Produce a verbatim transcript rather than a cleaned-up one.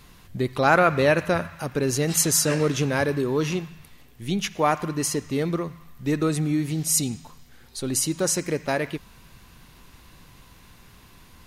Declaro aberta a presente sessão ordinária de hoje, vinte e quatro de setembro de dois mil e vinte e cinco. Solicito à secretária que